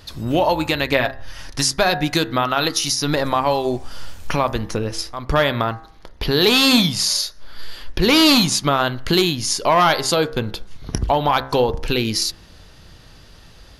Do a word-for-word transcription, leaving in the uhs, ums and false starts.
What are we going to get? This better be good, man. I literally submitted my whole club into this. I'm praying, man. Please. Please, man. Please. Alright, it's opened. Oh my god, please.